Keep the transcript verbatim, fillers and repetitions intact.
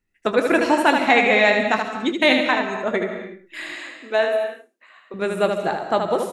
طب افرض حصل حاجة يعني تحت مين هيلحقني طيب؟ بس بالضبط لأ، طب بُص